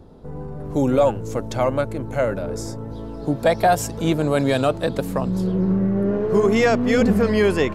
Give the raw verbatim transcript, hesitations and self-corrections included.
Who long for tarmac in paradise. Who back us even when we are not at the front. Who hear beautiful music